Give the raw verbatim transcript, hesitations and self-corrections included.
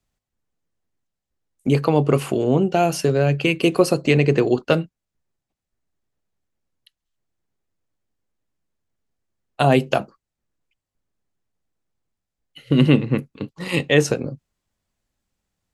Y es como profunda, se ve, ¿qué, qué cosas tiene que te gustan? Ahí está. Eso no.